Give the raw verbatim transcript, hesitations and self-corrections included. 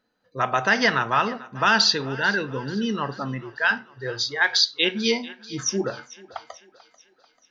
La batalla naval va assegurar el domini nord-americà dels llacs Erie i Fura.